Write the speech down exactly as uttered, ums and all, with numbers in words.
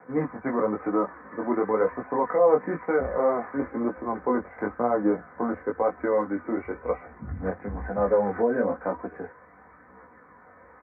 Nisam siguran da će da, da bude bolja. Što se lokala tiče, uh, mislim da su nam političke snage, političke partije ovdje i suviše strašne. Nećemo se nadamo boljeva, kako će